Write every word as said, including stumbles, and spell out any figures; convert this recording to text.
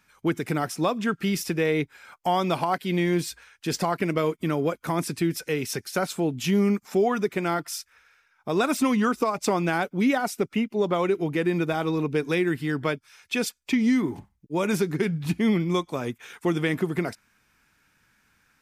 with the Canucks. Loved your piece today on the Hockey News, just talking about, you know, what constitutes a successful June for the Canucks. Uh, let us know your thoughts on that. We asked the people about it. We'll get into that a little bit later here, but just to you, what does a good June look like for the Vancouver Canucks?